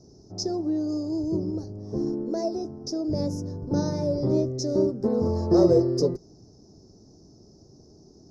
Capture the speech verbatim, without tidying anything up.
Little room, my little mess, my little broom, my little